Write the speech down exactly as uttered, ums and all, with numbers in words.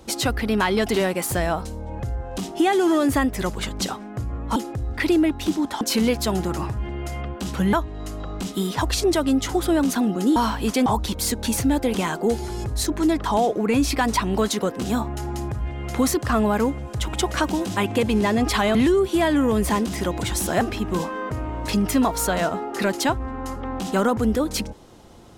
모이스처 크림 알려드려야겠어요. 히알루론산 들어보셨죠? 이 크림을 피부 더 질릴 정도로 불러 이 혁신적인 초소형 성분이 아, 이젠 더 깊숙이 스며들게 하고 수분을 더 오랜 시간 잠궈주거든요. 보습 강화로 촉촉하고 맑게 빛나는 자연 블루 히알루론산 들어보셨어요? 피부 빈틈없어요. 그렇죠? 여러분도 직